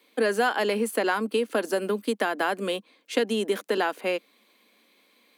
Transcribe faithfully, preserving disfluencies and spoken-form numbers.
رضا علیہ السلام کے فرزندوں کی تعداد میں شدید اختلاف ہے۔